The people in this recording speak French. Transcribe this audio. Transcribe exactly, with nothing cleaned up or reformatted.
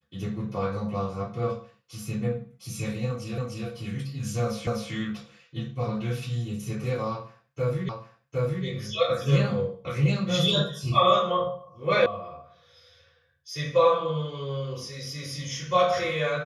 Il écoute par exemple un rappeur qui sait même qui sait rien dire dire, qui juste ils insultent, ils parlent de filles et cetera. Tu as vu tu as vu? Rien Exactement. rien Je viens nulle d'instructif. part, hein, moi. Ouais, c'est pas mon c'est c'est c'est je suis pas très